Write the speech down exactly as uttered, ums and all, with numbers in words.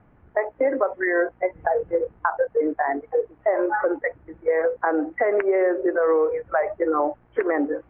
expected, but we're excited at the same time because ten consecutive years and ten years in a row is like, you know, tremendous.